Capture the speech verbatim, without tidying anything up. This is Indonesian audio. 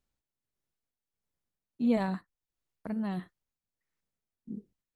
Iya, pernah.